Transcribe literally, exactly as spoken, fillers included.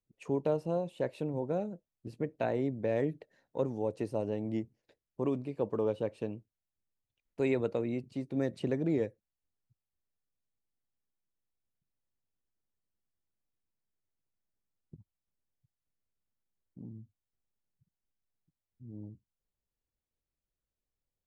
छोटा सा सेक्शन होगा जिसमें टाई बेल्ट और वॉचेस आ जाएंगी, और उनके कपड़ों का सेक्शन। तो ये बताओ, ये चीज तुम्हें अच्छी लग रही है? हम्म, हम्म,